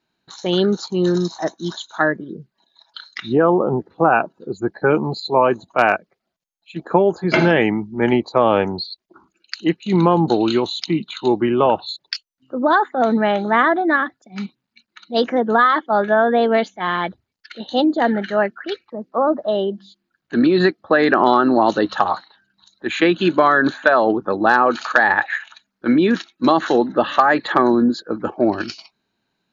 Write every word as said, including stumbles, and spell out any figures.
Same tunes at each party. Yell and clap as the curtain slides back. She called his name many times. If you mumble, your speech will be lost. The wall phone rang loud and often. They could laugh although they were sad. The hinge on the door creaked with old age. The music played on while they talked. The shaky barn fell with a loud crash. The mute muffled the high tones of the horn.